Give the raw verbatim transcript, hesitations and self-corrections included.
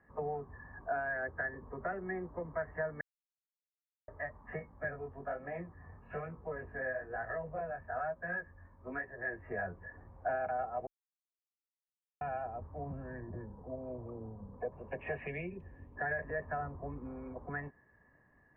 Eh, totalment com parcialment, eh, sí, perdó, totalment, són pues, eh, la roba, les sabates, el més essencial. Eh, avui un, un de protecció civil que ara ja estaven com, començant